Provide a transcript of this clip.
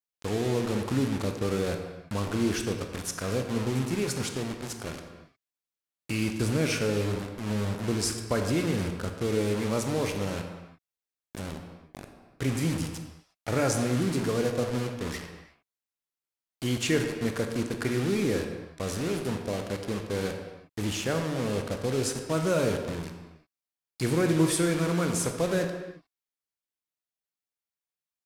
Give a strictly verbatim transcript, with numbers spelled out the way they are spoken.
астрологам, к людям, которые могли что-то предсказать. Мне было интересно, что они предсказывают. И ты знаешь, были совпадения, которые невозможно предвидеть. Разные люди говорят одно и то же. И чертят мне какие-то кривые по звездам, по каким-то вещам, которые совпадают. И вроде бы все и нормально совпадает.